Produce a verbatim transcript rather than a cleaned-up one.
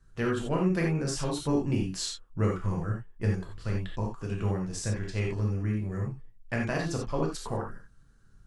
"There is one thing this houseboat needs," wrote Homer in the complaint book that adorned the center table in the reading room, "and that is a poet's corner."